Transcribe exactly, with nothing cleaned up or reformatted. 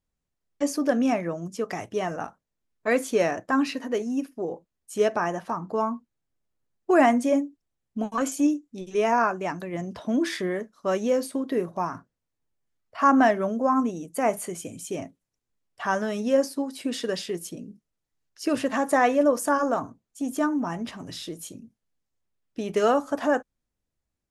耶稣的面容就改变了，而且当时他的衣服洁白的放光。忽然间，摩西、以利亚两个人同时和耶稣对话，他们荣光里再次显现，谈论耶稣去世的事情，就是他在耶路撒冷即将完成的事情。彼得和他的